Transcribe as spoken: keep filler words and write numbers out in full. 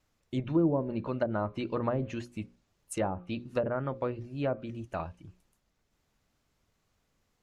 I due uomini condannati, ormai giustiziati, verranno poi riabilitati.